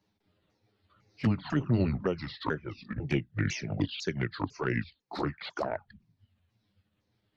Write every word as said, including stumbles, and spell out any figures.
He would frequently register his indignation with signature phrase, "Great Scott!"